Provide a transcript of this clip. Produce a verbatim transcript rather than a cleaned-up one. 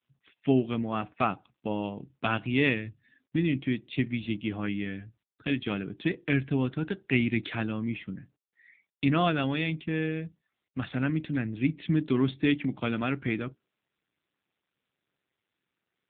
فوق موفق با بقیه، میدونید توی چه ویژگی هایی خیلی جالبه؟ توی ارتباطات غیر کلامیشونه. اینا آدمایی هستن که مثلا میتونن ریتم درست یک مکالمه رو پیدا